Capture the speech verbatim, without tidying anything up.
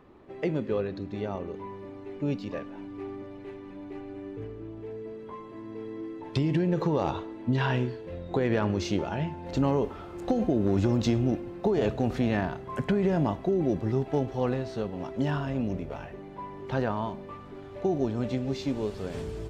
အိမ်မပြောတဲ့သူတရားလို့တွေးကြည့်လိုက်ပါဒီအတွင်းတစ်ခုကအများကြီးကွဲပြားမှုရှိပါတယ်ကျွန်တော်တို့ကိုယ့်ကိုယ်ကိုယုံကြည်မှုကိုယ့်ရဲ့ confidence အတွေ့အထဲမှာကိုယ့်ကိုယ်ဘယ်လိုပုံဖော်လဲဆိုတော့အများကြီးမူတည်ပါတယ်ဒါကြောင့်ကိုယ့်ကိုယုံကြည်မှုရှိဖို့ဆိုရင်